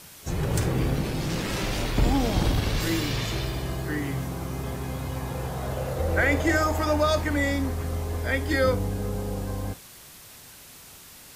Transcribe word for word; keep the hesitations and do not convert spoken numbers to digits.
Breathe. Breathe. Thank you for the welcoming. Thank you.